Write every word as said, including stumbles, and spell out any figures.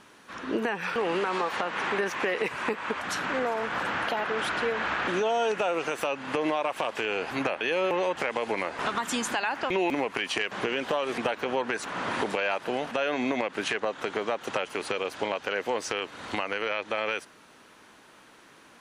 Da, nu, n-am aflat despre... Nu, chiar nu știu. Da, da, că ăsta, domnul Arafat, da, e o treabă bună. V-ați instalat-o? Nu, nu mă pricep. Eventual, dacă vorbesc cu băiatul, dar eu nu, nu mă pricep atât, că atâta știu să răspund la telefon, să manevrez, dar în rest.